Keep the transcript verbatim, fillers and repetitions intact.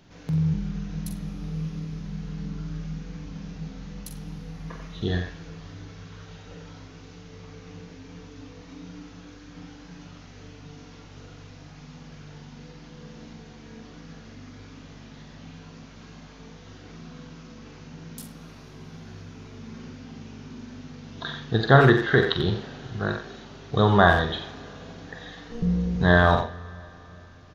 here. It's going to be tricky, but we'll manage. Now,